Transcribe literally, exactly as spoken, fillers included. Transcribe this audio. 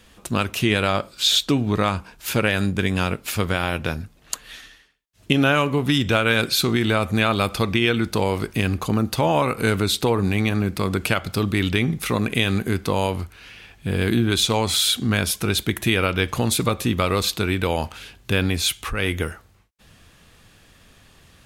att markera stora förändringar för världen. Innan jag går vidare så vill jag att ni alla tar del av en kommentar över stormningen av The Capitol Building från en av U S A:s mest respekterade konservativa röster idag, Dennis Prager.